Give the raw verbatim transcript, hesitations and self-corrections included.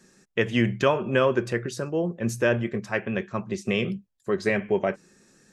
If you don't know the ticker symbol, instead you can type in the company's name. For example, if I